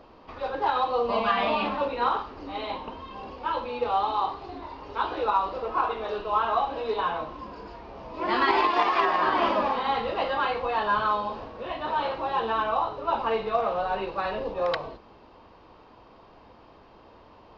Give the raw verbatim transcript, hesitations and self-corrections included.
ပြပတ်ချက်အောင်ကုန်နေဟုတ်ပြီနော်အဲနောက်ပြီးတော့နောက်ဆိုပါအောင်သူတို့ဖတ်ပေးမယ်လို့သွားတော့ဘယ်လိုရတော့ကျမရဲ့ဆက်တာအဲမြို့နယ်ကျမရဲ့ခွဲရလာအောင်မြို့နယ်ကျမရဲ့ခွဲရလာတော့သူကဘာတွေပြောတော့လဲဒါတွေကိုဘာလဲဆိုပြောတော့